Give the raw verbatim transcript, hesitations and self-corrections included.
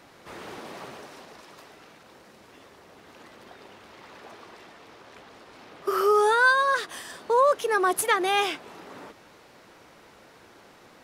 うわー、大きな町だね。